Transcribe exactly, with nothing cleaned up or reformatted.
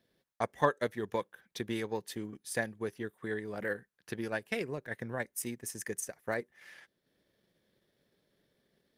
a part of your book to be able to send with your query letter to be like, hey, look, I can write. See, this is good stuff, right?